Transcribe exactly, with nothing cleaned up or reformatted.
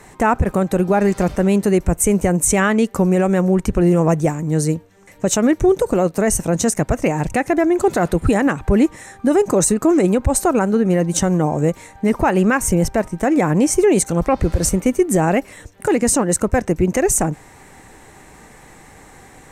per quanto riguarda il trattamento dei pazienti anziani con mieloma multiplo di nuova diagnosi. Facciamo il punto con la dottoressa Francesca Patriarca, che abbiamo incontrato qui a Napoli, dove è in corso il convegno Post Orlando duemiladiciannove, nel quale i massimi esperti italiani si riuniscono proprio per sintetizzare quelle che sono le scoperte più interessanti